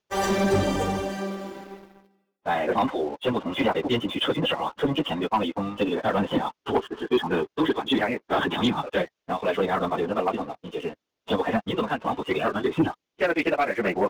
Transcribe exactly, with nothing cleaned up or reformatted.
在特朗普宣布从叙利亚北部边境去撤军的时候啊，撤军之前就发了一封这个埃尔多安的信啊，措辞是非常的都是短句押韵，啊，很强硬啊。对，然后后来说埃尔多安把这个扔到垃圾桶了，并且是宣布开战。您怎么看特朗普写给埃尔多安这个信呢？这样的对接的发展是美国